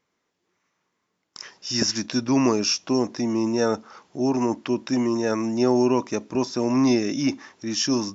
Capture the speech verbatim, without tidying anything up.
Если ты думаешь, что ты меня урну, то ты меня не урок, я просто умнее и решил